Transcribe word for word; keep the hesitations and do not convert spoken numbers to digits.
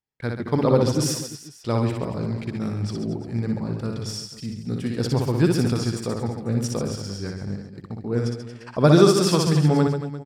bekommt. Aber das ist, glaube ich, bei allen Kindern so in dem Alter, dass die natürlich erstmal verwirrt sind, dass jetzt da Konkurrenz da ist. Das ist ja keine Konkurrenz. Aber das ist das, was mich im Moment